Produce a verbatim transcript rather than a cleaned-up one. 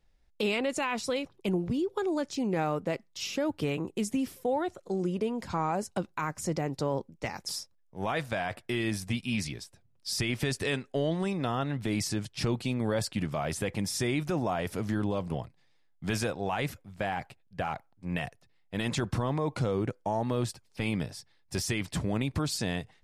And it's Ashley, and we want to let you know that choking is the fourth leading cause of accidental deaths. LifeVac is the easiest, safest, and only non-invasive choking rescue device that can save the life of your loved one. Visit life vac dot net and enter promo code ALMOSTFAMOUS to save twenty percent